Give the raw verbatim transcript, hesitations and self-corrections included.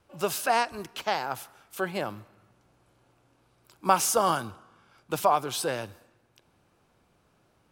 the fattened calf for him. My son, the father said,